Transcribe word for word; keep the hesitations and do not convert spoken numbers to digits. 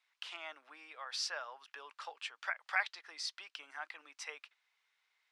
can we ourselves build culture? Pra- practically speaking, how can we take